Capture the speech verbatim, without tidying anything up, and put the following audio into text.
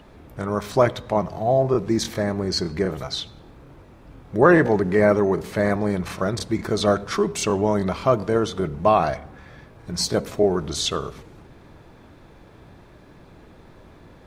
and reflect upon all that these families have given us. We're able to gather with family and friends because our troops are willing to hug theirs goodbye and step forward to serve.